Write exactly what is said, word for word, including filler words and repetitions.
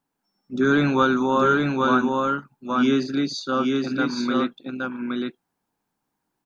During World War One, Yeasley served in the military.